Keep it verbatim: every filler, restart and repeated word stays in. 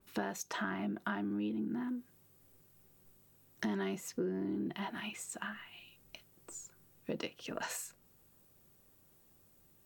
first time I'm reading them. And I swoon and I sigh. It's ridiculous.